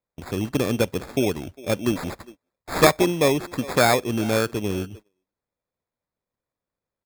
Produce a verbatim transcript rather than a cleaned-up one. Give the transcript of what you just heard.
So he's going to end up with forty, at least. Second most to Trout in the American League.